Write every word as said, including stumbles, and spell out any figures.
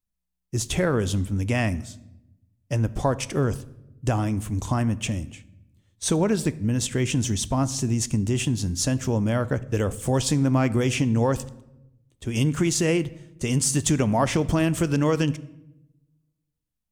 is terrorism from the gangs and the parched earth dying from climate change. So what is the administration's response to these conditions in Central America that are forcing the migration north? To increase aid? To institute a Marshall Plan for the northern